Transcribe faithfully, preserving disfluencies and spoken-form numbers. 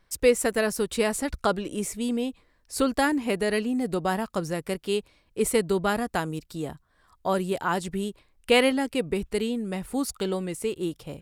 سترہ سو چھیاسٹھ قبل عیسوی میں سلطان حیدر علی نے دوبارہ قبضہ کرکے اسے دوبارہ تعمیر کیا اور یہ آج بھی کیرالہ کے بہترین محفوظ قلعوں میں سے ایک ہے۔